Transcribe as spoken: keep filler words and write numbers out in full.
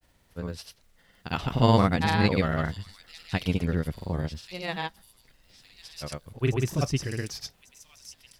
was at home or at Disney or hiking through the forest. Yeah. So we, we saw secrets.